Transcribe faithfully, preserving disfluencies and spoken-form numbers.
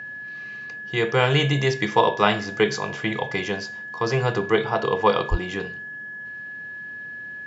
He apparently did this before applying his brakes on three occasions, causing her to brake hard to avoid a collision.